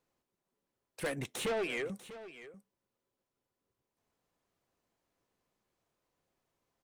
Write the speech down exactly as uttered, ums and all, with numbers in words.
threatened to kill you. Kill you.